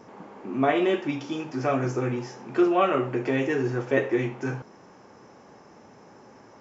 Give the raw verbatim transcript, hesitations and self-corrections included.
minor tweaking to some of the stories because one of the characters is a fat character